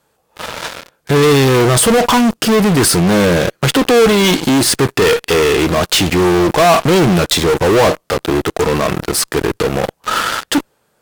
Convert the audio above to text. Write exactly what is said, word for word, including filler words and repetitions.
えーまあ、その関係でですね、一通りすべて、えー、今治療が、メインな治療が終わったというところなんですけれども、ちょっ